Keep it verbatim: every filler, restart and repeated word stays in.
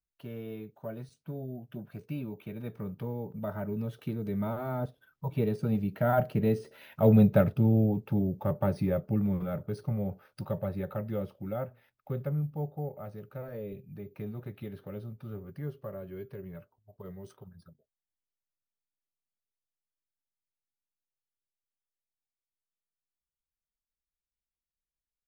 que, ¿cuál es tu, tu objetivo? ¿Quieres de pronto bajar unos kilos de más o quieres tonificar? ¿Quieres aumentar tu, tu capacidad pulmonar, pues como tu capacidad cardiovascular? Cuéntame un poco acerca de, de qué es lo que quieres, cuáles son tus objetivos para yo determinar cómo podemos comenzar.